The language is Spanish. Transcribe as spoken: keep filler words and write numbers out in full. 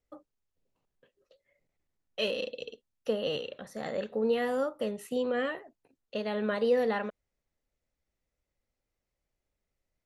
eh, que, o sea, del cuñado, que encima era el marido de la hermana.